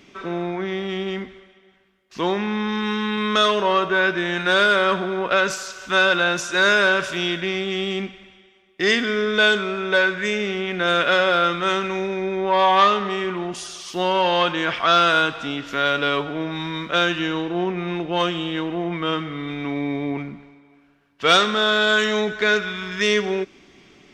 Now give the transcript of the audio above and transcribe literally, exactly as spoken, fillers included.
قويم ثم رددناه أسفل سافلين إلا الذين آمنوا وعملوا الصالحات فلهم أجر غير ممنون فما يكذبك